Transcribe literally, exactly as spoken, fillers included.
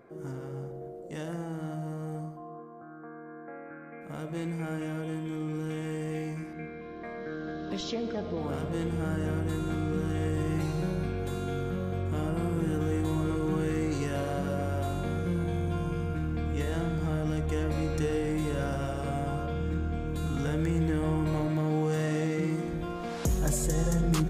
Uh, yeah, I've been high out in the lane. Ashenka boy. I've been high out in the lane. I don't really wanna wait, yeah. Yeah, I'm high like every day, yeah. Let me know I'm on my way. I said I need